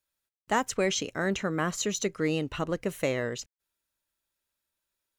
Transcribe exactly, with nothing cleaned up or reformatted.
That's where she earned her master's degree in public affairs.